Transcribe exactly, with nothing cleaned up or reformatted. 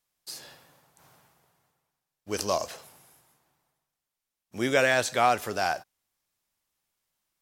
with love. We've got to ask God for that.